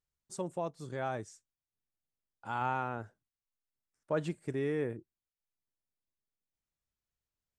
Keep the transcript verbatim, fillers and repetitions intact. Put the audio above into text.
São fotos reais. Ah, pode crer.